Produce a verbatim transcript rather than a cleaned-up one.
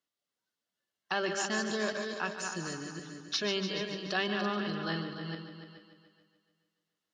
Alexander Aksanen trained at Dynamo in London.